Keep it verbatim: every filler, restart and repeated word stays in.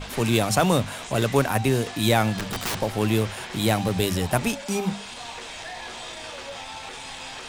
portfolio yang sama, walaupun ada yang portfolio yang berbeza. Tapi im-